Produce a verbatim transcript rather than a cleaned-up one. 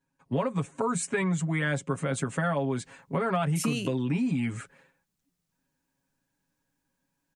One of the first things we asked Professor Farrell was whether or not he sí. could believe